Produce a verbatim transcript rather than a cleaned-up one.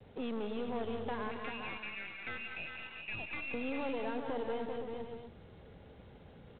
Y mi hijo ahorita anda, mi hijo le dan cerveza.